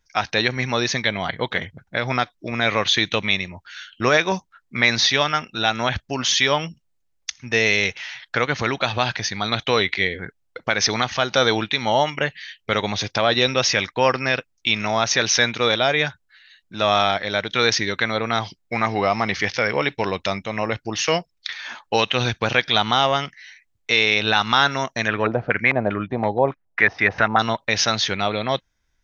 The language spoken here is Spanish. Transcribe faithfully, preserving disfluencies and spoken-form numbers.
hasta ellos mismos dicen que no hay. Ok, es una, un errorcito mínimo. Luego mencionan la no expulsión de, creo que fue Lucas Vázquez, si mal no estoy, que parecía una falta de último hombre, pero como se estaba yendo hacia el córner y no hacia el centro del área, la- el árbitro decidió que no era una, una jugada manifiesta de gol y por lo tanto no lo expulsó. Otros después reclamaban eh, la mano en el gol de Fermín, en el último gol, que si esa mano es sancionable o no.